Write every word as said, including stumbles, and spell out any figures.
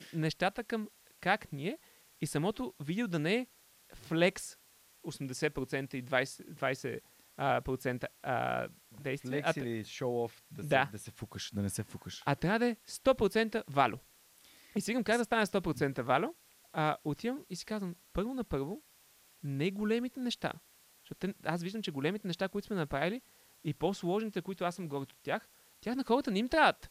нещата към как ние и самото видео да не е флекс осемдесет процента и двайсет процента а, действие. Флекс или шоу-оф, да, да. да се фукаш, да не се фукаш. А трябва да е сто процента вало. И сега как да стане сто процента вало, а, отивам и си казвам, първо на първо, не големите неща. Защото аз виждам, че големите неща, които сме направили и по-сложните, които аз съм горд от тях, тях на хората не им трябват.